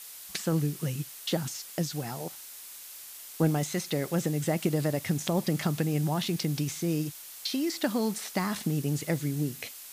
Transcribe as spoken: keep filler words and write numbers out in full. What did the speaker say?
absolutely just as well. When my sister was an executive at a consulting company in Washington, D C, she used to hold staff meetings every week.